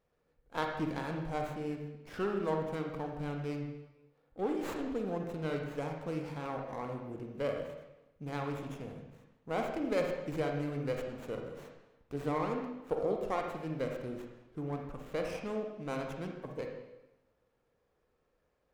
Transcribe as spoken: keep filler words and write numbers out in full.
active and passive, true long-term compounding, or you simply want to know exactly how I would invest, now is your chance. Rask Invest is our new investment service, designed for all types of investors who want professional management of their